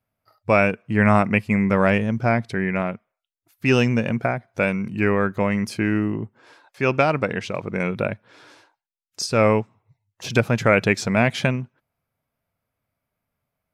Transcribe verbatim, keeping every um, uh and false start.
but you're not making the right impact, or you're not feeling the impact, then you're going to feel bad about yourself at the end of the day. So you should definitely try to take some action.